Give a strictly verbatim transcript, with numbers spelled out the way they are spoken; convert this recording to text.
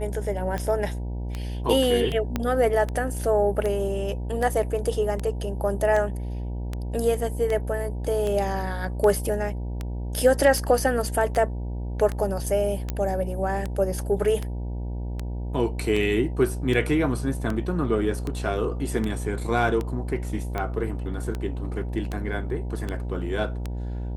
del Amazonas. Y Ok. uno relatan sobre una serpiente gigante que encontraron. Y es así de ponerte a cuestionar qué otras cosas nos falta por conocer, por averiguar, por descubrir. Ok, pues mira que digamos en este ámbito no lo había escuchado y se me hace raro como que exista, por ejemplo, una serpiente, un reptil tan grande, pues en la actualidad.